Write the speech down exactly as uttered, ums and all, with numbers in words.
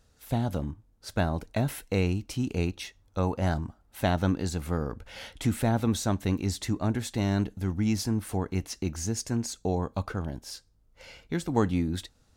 Fathom, spelled F A T H O M. Fathom is a verb. To fathom something is to understand the reason for its existence or occurrence. Here's the word used.